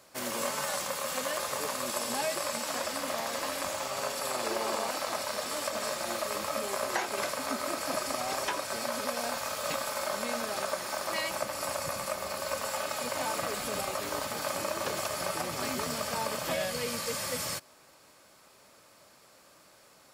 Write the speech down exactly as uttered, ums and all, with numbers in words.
This, this